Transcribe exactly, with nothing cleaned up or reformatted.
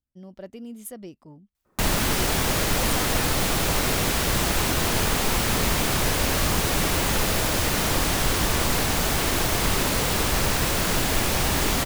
ನ್ನು ಪ್ರತಿನಿಧಿಸಬೇಕು.